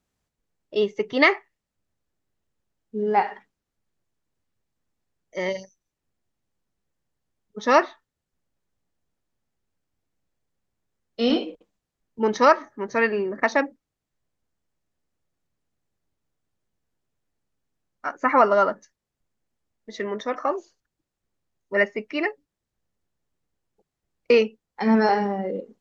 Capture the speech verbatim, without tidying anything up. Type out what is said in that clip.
ايه، السكينة؟ لا. آه. منشار. ايه. منشار منشار الخشب. آه، صح ولا غلط؟ مش المنشار خالص؟ ولا السكينة؟ ايه؟ انا بقى